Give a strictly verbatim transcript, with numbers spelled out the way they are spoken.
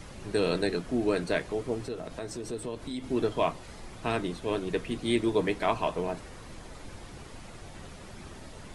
的那个顾问在沟通这了。但是是说第一步的话，他你说你的 P T 如果没搞好的话，